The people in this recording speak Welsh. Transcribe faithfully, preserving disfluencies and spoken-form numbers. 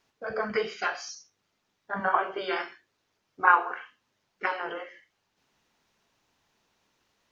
Y gymdeithas, yno yn fuan, mawr, ganrif.